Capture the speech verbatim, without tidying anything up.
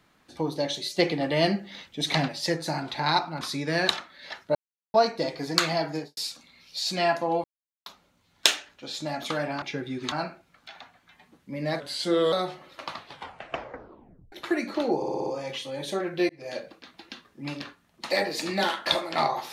as opposed to actually sticking it in. Just kind of sits on top. Now see that? But I like that because then you have this snap over. Just snaps right on. Not sure if you can. I mean, that's uh, pretty cool, actually. I sort of dig that. I mean, that is not coming off.